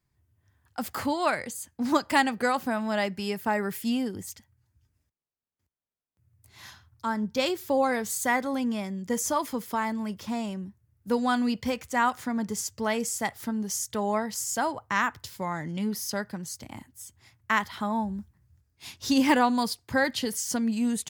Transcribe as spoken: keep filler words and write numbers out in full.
Of course. What kind of girlfriend would I be if I refused? On day four of settling in, the sofa finally came. The one we picked out from a display set from the store, so apt for our new circumstance. At home. He had almost purchased some used